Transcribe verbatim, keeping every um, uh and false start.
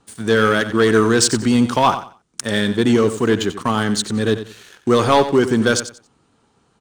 they're at greater risk of being caught. And video footage of crimes committed will help with investigating